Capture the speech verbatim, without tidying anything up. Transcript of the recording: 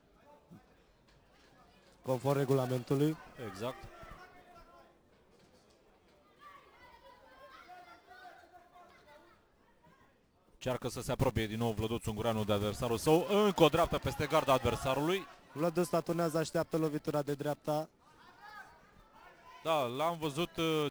Conform regulamentului. Exact. Încearcă să se apropie din nou Vlăduț Ungureanu de adversarul său. Încă o dreaptă peste garda adversarului. Vlăduț tatonează, așteaptă lovitura de dreapta. Da, l-am văzut